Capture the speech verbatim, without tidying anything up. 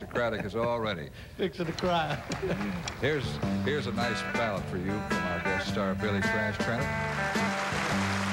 Craddock is all ready. Fixing to cry. here's here's a nice ballad for you from our guest star Billy Trash Craddock.